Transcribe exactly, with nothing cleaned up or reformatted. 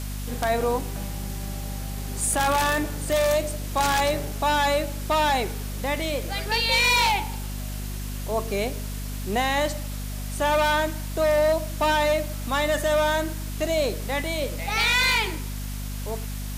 five row. seven, six, five, five, five. That is twenty-eight. Okay. Next, seven, two, five minus seven, three. That is ten. Okay.